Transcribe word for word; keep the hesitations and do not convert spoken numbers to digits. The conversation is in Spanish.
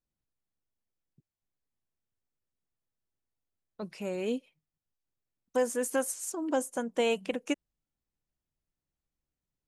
Ok. Pues estas son bastante, creo que